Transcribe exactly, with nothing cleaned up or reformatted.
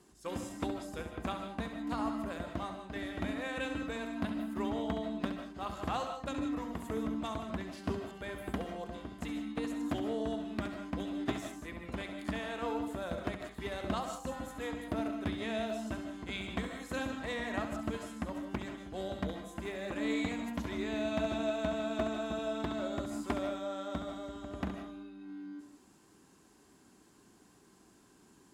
Så ståset han den tavreman, det mer än vet en fråmen, nach alten Bruffelmann, den Stuch bevor die Zeit ist kommen, und ist im Dreck heraufgeregt, wir lasst uns nicht verdrießen, in unserem Herz küsst noch mir, um uns die Rehen zu